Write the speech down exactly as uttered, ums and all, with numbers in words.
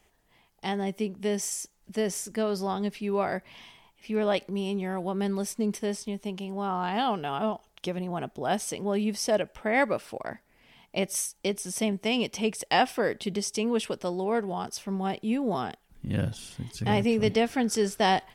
And I think this this goes along if you are if you are like me and you're a woman listening to this and you're thinking, well, I don't know, I don't give anyone a blessing. Well, you've said a prayer before. It's it's the same thing. It takes effort to distinguish what the Lord wants from what you want. Yes, exactly. And I think the difference is that